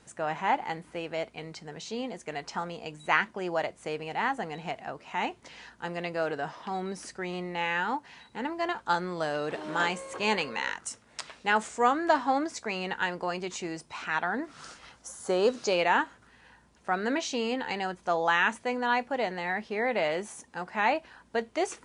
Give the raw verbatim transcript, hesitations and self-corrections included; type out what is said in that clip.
Let's go ahead and save it into the machine. It's going to tell me exactly what it's saving it as. I'm going to hit OK. I'm going to go to the home screen now, and I'm going to unload my scanning mat. Now from the home screen, I'm going to choose Pattern, Save Data. From the machine, I know it's the last thing that I put in there. Here it is, okay? But this